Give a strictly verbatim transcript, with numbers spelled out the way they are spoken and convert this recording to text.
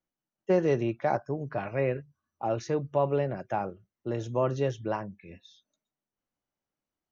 Té dedicat un carrer al seu poble natal, les Borges Blanques.